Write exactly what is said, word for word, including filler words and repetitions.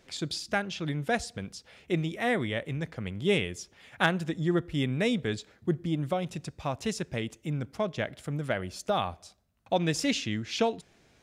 substantial investments in the area in the coming years, and that European neighbours would be invited to participate in the project from the very start. On this issue, Scholz